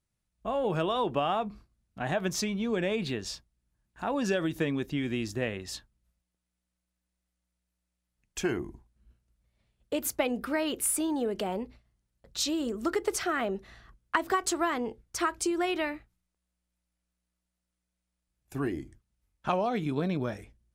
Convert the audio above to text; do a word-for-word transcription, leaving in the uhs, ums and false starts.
Oh, hello, Bob. I haven't seen you in ages. How is everything with you these days? Two. It's been great seeing you again. Gee, look at the time. I've got to run. Talk to you later. Three. How are you anyway?